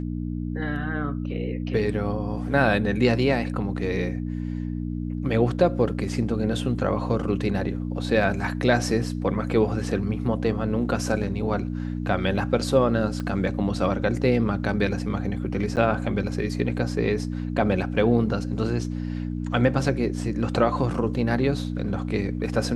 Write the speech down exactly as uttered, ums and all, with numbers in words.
Ah, ok, ok. Pero nada, en el día a día es como que me gusta porque siento que no es un trabajo rutinario. O sea, las clases, por más que vos des el mismo tema, nunca salen igual. Cambian las personas, cambia cómo se abarca el tema, cambian las imágenes que utilizás, cambian las ediciones que haces, cambian las preguntas. Entonces, a mí me pasa que si los trabajos rutinarios en los que estás en